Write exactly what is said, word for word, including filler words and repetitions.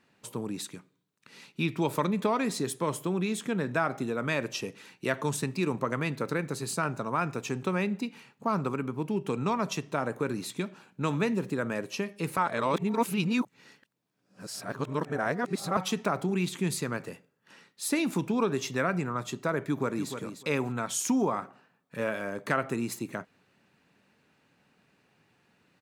un rischio. Il tuo fornitore si è esposto a un rischio nel darti della merce e a consentire un pagamento a trenta, sessanta, novanta, centoventi quando avrebbe potuto non accettare quel rischio, non venderti la merce e fare ha accettato un rischio insieme a te. Se in futuro deciderà di non accettare più quel rischio, è una sua eh, caratteristica.